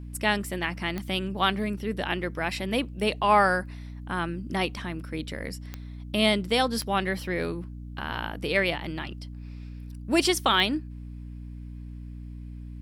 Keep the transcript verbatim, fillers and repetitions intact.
skunks and that kind of thing wandering through the underbrush, and they, they are um, nighttime creatures. And they'll just wander through uh, the area at night, which is fine.